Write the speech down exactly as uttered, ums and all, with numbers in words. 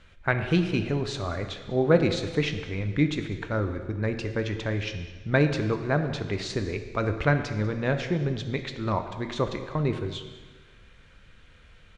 and heathy hillside, already sufficiently and beautifully clothed with native vegetation, made to look lamentably silly by the planting of a nurseryman's mixed lot of exotic conifers.